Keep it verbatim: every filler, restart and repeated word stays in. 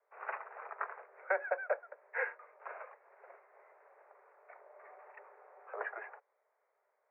خمس كشف